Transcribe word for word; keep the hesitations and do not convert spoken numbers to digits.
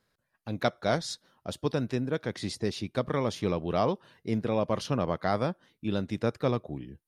En cap cas es pot entendre que existeixi cap relació laboral entre la persona becada i l'entitat que l'acull.